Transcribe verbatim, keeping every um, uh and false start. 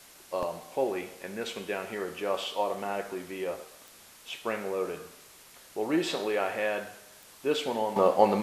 um, pulley, and this one down here adjusts automatically via spring-loaded. Well, recently I had this one on the on the